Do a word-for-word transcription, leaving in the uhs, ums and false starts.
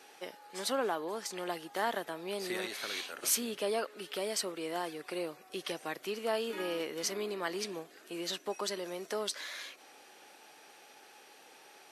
No solo la voz, sino la guitarra también. Sí, ¿no? Ahí está la guitarra. Sí, que haya, y que haya sobriedad, yo creo. Y que a partir de ahí, de, de ese minimalismo y de esos pocos elementos...